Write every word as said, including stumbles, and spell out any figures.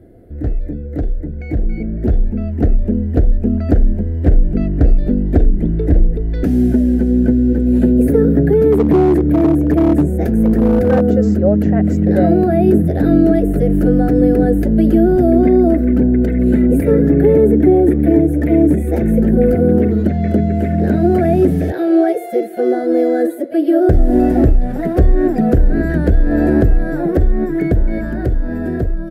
Purchase your tracks today. I'm wasted, I'm wasted from only one sip of you. You're so crazy, crazy, crazy, crazy, sexy cool. I'm wasted, I'm wasted from only one sip of you.